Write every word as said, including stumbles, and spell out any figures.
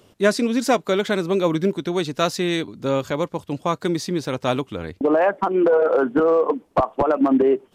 یاسین وزیر صاحب کله شان زمنګ اوریدونکو ته وایي چې تاسو د خیبر پختونخوا کومې سیمې سره تعلق لرئ؟ ولایت هم زه په خپل باندې